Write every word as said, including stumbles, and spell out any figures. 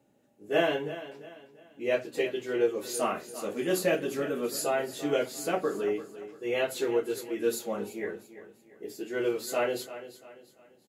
then you have to take the derivative of sine. So if we just had the derivative of sine two x separately, the answer would just be this one here. It's the derivative of sine